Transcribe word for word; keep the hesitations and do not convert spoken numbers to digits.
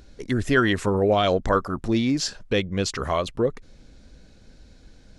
Your theory for a while, Parker, please, begged Mister Hosbrook.